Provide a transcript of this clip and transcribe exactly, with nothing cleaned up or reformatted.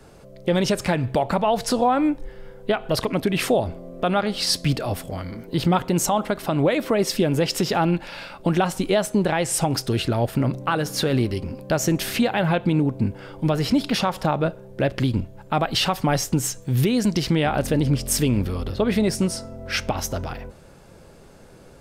Ja, wenn ich jetzt keinen Bock habe aufzuräumen, ja, das kommt natürlich vor. Dann mache ich Speed aufräumen. Ich mache den Soundtrack von Wave Race vierundsechzig an und lasse die ersten drei Songs durchlaufen, um alles zu erledigen. Das sind viereinhalb Minuten und was ich nicht geschafft habe, bleibt liegen. Aber ich schaffe meistens wesentlich mehr, als wenn ich mich zwingen würde. So habe ich wenigstens Spaß dabei.